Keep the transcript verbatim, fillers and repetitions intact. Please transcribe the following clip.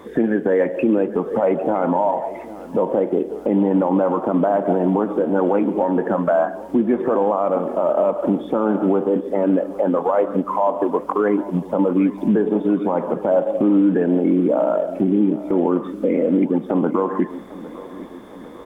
As soon as they accumulate those paid time off, they'll take it, and then they'll never come back, and then we're sitting there waiting for them to come back. We've just heard a lot of, uh, of concerns with it and and the rising costs that we're creating some of these businesses like the fast food and the uh, convenience stores and even some of the grocery